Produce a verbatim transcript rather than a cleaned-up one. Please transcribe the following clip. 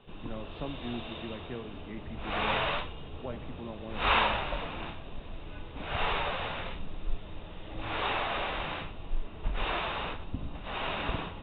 You know, some dudes would be like, yo, there's gay people there. White people don't want to see it.